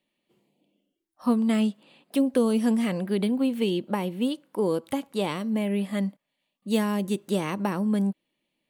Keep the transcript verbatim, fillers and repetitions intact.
Hôm nay, chúng tôi hân hạnh gửi đến quý vị bài viết của tác giả Mary Hunt do dịch giả Bảo Minh